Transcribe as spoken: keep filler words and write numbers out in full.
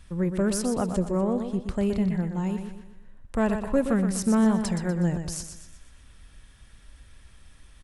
The reversal of the role he played in her life brought a quivering smile to her lips.